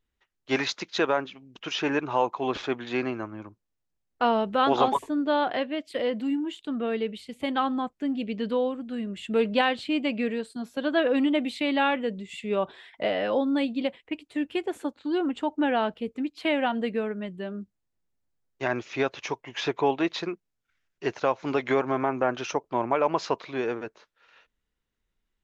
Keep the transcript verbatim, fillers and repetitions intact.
Geliştikçe bence bu tür şeylerin halka ulaşabileceğine inanıyorum. Aa, ben O zaman aslında evet e, duymuştum böyle bir şey. Senin anlattığın gibi de doğru duymuşum. Böyle gerçeği de görüyorsun. O sırada önüne bir şeyler de düşüyor. Ee, onunla ilgili. Peki Türkiye'de satılıyor mu? Çok merak ettim. Hiç çevremde görmedim. yani fiyatı çok yüksek olduğu için etrafında görmemen bence çok normal ama satılıyor, evet.